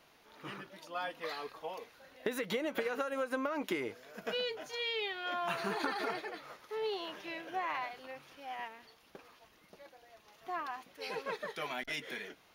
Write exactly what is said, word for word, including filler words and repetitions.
Guinea pigs like uh, alcohol. He's a guinea pig? I thought he was a monkey. Che giro! Che bello che è. Tato. Toma, Gatorade.